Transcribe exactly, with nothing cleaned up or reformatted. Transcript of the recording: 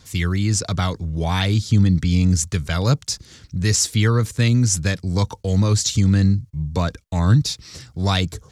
theories about why human beings developed this fear of things that look almost human but aren't. Like,